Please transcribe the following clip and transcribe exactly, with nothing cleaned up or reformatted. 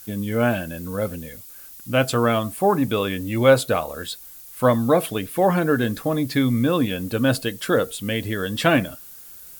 billion yuan in revenue. That's around forty billion U S dollars from roughly four hundred twenty-two million domestic trips made here in China.